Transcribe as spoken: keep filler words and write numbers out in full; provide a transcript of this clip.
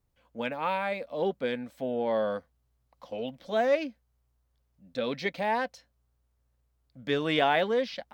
When I open for Coldplay, Doja Cat, Billie Eilish,